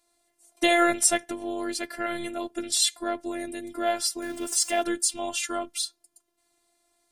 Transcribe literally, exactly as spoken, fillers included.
There, insectivores occurring in open scrubland and grassland with scattered small shrubs.